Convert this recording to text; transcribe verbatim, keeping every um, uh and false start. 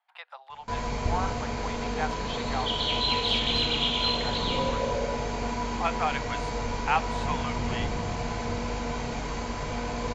get a little bit more? Like, what do you think that's going to shake out? I thought it was absolutely